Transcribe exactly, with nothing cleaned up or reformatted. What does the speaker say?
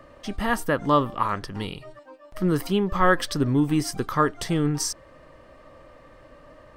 She passed that love on to me. From the theme parks, to the movies, to the cartoons.